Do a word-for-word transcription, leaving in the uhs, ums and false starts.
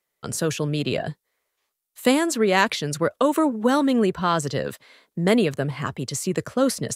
on social media. Fans' reactions were overwhelmingly positive, many of them happy to see the closeness